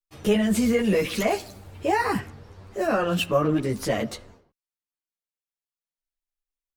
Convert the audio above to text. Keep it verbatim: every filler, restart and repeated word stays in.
Kennen Sie den Löchle? Ja. Ja, dann sparen wir die Zeit.